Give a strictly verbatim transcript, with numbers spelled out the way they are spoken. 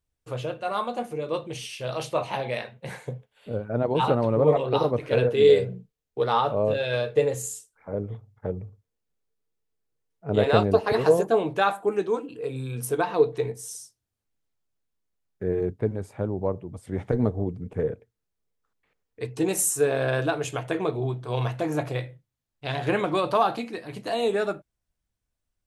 فشات. انا عامه في الرياضات مش اشطر حاجه يعني. آه، انا بص، انا لعبت وانا بلعب كوره كوره ولعبت بتخيل. كاراتيه ولعبت اه، آه، تنس. حلو حلو. انا يعني كان اكتر حاجه الكوره. حسيتها ممتعه في كل دول السباحه والتنس. آه، التنس حلو برضو بس بيحتاج مجهود متهيألي. التنس آه، لا مش محتاج مجهود، هو محتاج ذكاء. يعني غير المجهود طبعا، اكيد اكيد اي رياضه